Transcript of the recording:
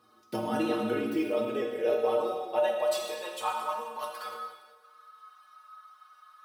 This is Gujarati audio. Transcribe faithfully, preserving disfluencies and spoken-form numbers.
તમારી આંગળીથી રંગને ભેળવવાનું અને પછી તેને ચાટવાનું બંધ કરો.